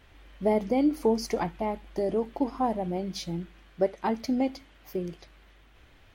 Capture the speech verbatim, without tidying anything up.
were then forced to attack the Rokuha-ra mansion, but ultimate failed.